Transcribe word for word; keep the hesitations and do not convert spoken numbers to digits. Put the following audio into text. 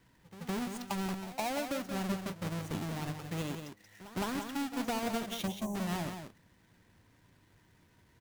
based on all of those wonderful things that you want to create. Last week was all about shaking them out.